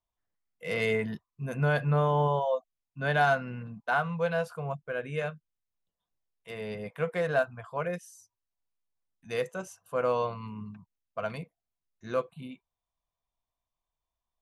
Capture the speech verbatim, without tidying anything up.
eh, no, no, no, no eran tan buenas como esperaría. Eh, creo que las mejores de estas fueron, para mí, Loki,